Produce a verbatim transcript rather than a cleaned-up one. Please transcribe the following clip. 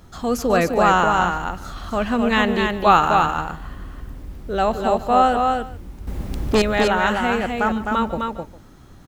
เขาสวยกว่าเขาทำงานดีกว่าแล้วเขาก็มีเวลาให้กับตั้มมากกว่า